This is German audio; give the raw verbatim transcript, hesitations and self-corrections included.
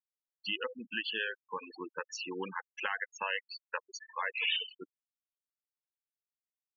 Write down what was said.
Die öffentliche Konsultation hat klar gezeigt, dass es breit unterstützt.